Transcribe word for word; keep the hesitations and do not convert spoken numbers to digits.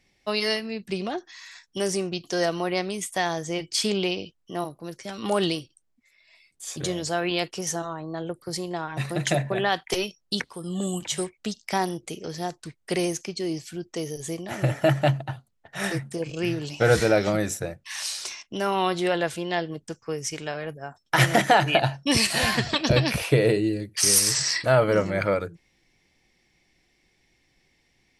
novio de mi prima nos invitó de amor y amistad a hacer chile, no, ¿cómo es que se llama? Mole. Y yo no Sí. sabía que esa vaina lo cocinaban con chocolate y con mucho picante. O sea, ¿tú crees que yo disfruté esa cena? No, fue terrible. Pero te la comiste. No, yo a la final me tocó decir la verdad y no podía. Ok, ok. No, pero mejor.